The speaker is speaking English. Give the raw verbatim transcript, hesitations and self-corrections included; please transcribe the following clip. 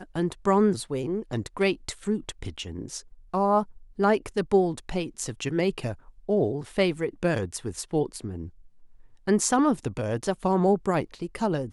and bronzewing and great fruit pigeons are, like the bald pates of Jamaica, all favourite birds with sportsmen, and some of the birds are far more brightly coloured